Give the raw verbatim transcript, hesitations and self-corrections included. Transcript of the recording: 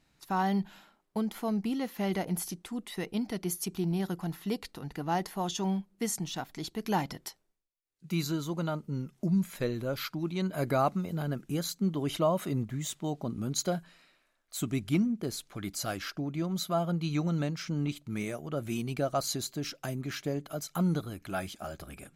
Westfalen und vom Bielefelder Institut für interdisziplinäre Konflikt- und Gewaltforschung wissenschaftlich begleitet. Diese sogenannten Umfelder-Studien ergaben in einem ersten Durchlauf in Duisburg und Münster: Zu Beginn des Polizeistudiums waren die jungen Menschen nicht mehr oder weniger rassistisch eingestellt als andere Gleichaltrige.